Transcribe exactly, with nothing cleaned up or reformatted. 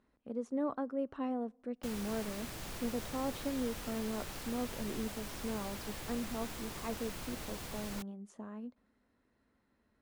It is no ugly pile of brick and mortar, with a tall chimney throwing out smoke and evil smells, with unhealthy, haggard people swarming inside.